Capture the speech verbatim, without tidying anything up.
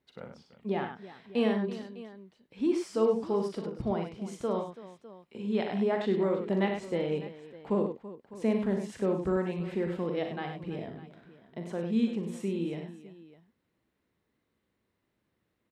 expense. Yeah. yeah. And, and he's so close to the point. He's still, he, he actually wrote the next day, quote, San Francisco burning fearfully at nine p.m. And so he can see